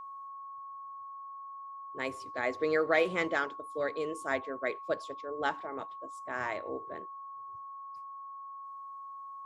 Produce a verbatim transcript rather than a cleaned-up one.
Nice, you guys. Bring your right hand down to the floor inside your right foot. Stretch your left arm up to the sky, open.